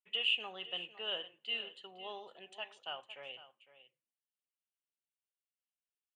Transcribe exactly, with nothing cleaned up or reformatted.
traditionally been good due to wool and textile trade.